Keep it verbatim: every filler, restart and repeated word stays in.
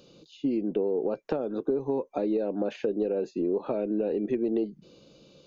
w'umukindo watanzweho aya mashanyarazi uhana imbibi n'Igihugu.